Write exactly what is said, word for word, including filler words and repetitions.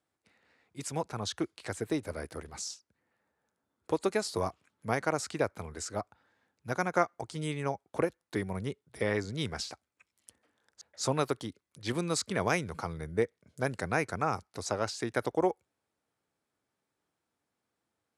いつも楽しく聞かせていただいております。ポッドキャストは前から好きだったのですが、なかなかお気に入りのこれというものに出会えずにいました。そんな時、自分の好きなワインの関連で何かないかなと探していたところ、